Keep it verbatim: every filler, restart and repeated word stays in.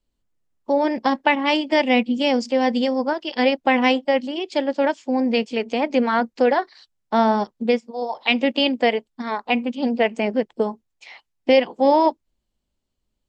Phone अ, पढ़ाई कर रहा है, ठीक है, उसके बाद ये होगा कि अरे पढ़ाई कर लिए, चलो थोड़ा फोन देख लेते हैं, दिमाग थोड़ा आ, बस वो एंटरटेन कर, हाँ एंटरटेन करते हैं खुद को। फिर वो